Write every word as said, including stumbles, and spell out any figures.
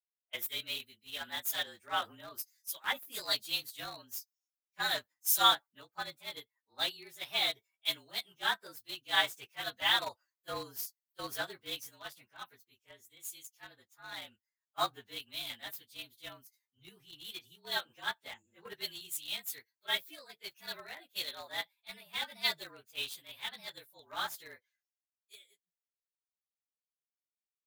as they may be on that side of the draw, who knows? So I feel like James Jones kind of saw, no pun intended, light years ahead, and went and got those big guys to kind of battle those those other bigs in the Western Conference, because this is kind of the time of the big man. That's what James Jones knew he needed. He went out and got that. It would have been the easy answer, but I feel like they've kind of eradicated all that, and they haven't had their rotation. They haven't had their full roster.